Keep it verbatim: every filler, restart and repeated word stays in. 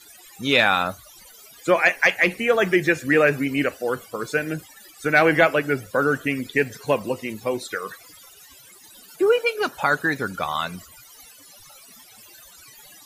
Yeah. So I, I, I feel like they just realized we need a fourth person. So now we've got like this Burger King Kids Club looking poster. Do we think the Parkers are gone?